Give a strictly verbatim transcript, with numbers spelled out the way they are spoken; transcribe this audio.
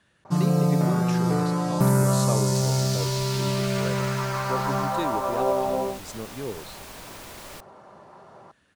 And even if it were true it isn't part of your soul is what you most needed forever, what will you do with the other part that is not yours?